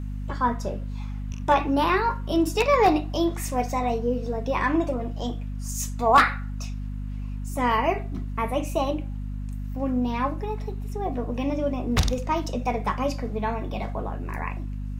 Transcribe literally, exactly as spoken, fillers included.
hard to. But now, instead of an ink switch that I usually do, I'm going to do an ink splat. So, as I said, for now we're going to click this away, but we're going to do it in this page instead of that page because we don't want to get it all over my writing.